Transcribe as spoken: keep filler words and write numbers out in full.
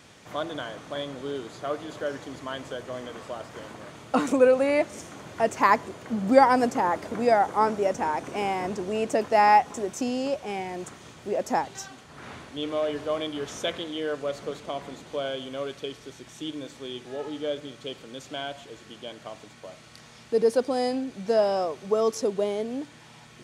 Fun tonight, playing loose. How would you describe your team's mindset going into this last game here? Literally, attack. We are on the attack. We are on the attack. And we took that to the T, and we attacked. Nemo, you're going into your second year of West Coast Conference play. You know what it takes to succeed in this league. What will you guys need to take from this match as you begin conference play? The discipline, the will to win,